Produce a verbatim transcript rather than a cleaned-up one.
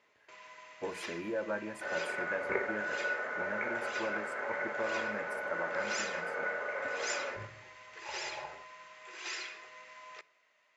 Poseía varias parcelas de tierra, una de las cuales ocupaba una extravagante mansión.